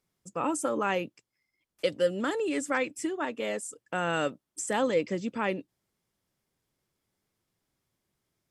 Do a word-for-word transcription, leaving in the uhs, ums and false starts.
but also like if the money is right too, I guess uh sell it, because you probably